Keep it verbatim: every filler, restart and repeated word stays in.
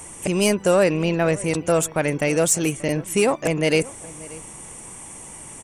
En mil novecientos cuarenta y dos se licenció en Derecho